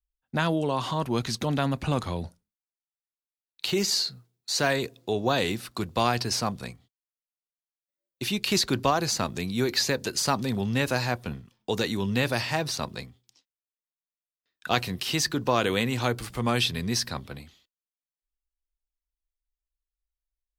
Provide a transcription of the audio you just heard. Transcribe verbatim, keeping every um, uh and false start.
Now all our hard work has gone down the plug hole. Kiss, say or wave goodbye to something. If you kiss goodbye to something, you accept that something will never happen or that you will never have something. I can kiss goodbye to any hope of promotion in this company.